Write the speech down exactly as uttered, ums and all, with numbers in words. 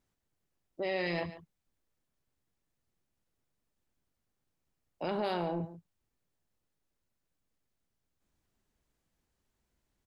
É, aham.